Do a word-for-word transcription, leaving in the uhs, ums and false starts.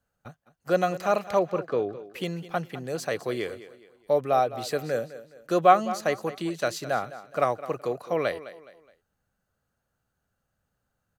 गोनांथार थावफोरखौ फिन फानफिननो सायख'यो, अब्ला बिसोरनो गोबां सायख'थि जासिना ग्राहकफोरखौ खावलाय।